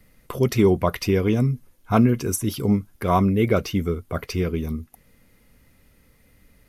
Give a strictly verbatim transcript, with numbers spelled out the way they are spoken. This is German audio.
Proteobakterien handelt es sich um Gram-negative Bakterien.